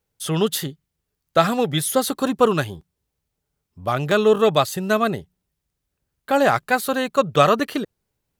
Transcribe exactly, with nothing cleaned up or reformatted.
ଶୁଣୁଛି, ତାହା ମୁଁ ବିଶ୍ୱାସ କରିପାରୁ ନାହିଁ! ବାଙ୍ଗାଲୋରର ବାସିନ୍ଦାମାନେ କାଳେ ଆକାଶରେ ଏକ ଦ୍ୱାର ଦେଖିଲେ?